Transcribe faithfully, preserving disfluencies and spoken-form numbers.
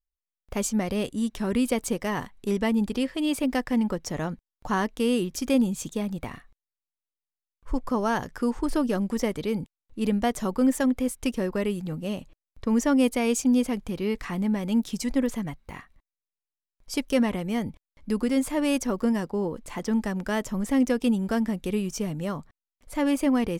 다시 말해 이 결의 자체가 일반인들이 흔히 생각하는 것처럼 과학계에 일치된 인식이 아니다. 후커와 그 후속 연구자들은 이른바 적응성 테스트 결과를 인용해 동성애자의 심리 상태를 가늠하는 기준으로 삼았다. 쉽게 말하면 누구든 사회에 적응하고 자존감과 정상적인 인간관계를 유지하며 사회생활에서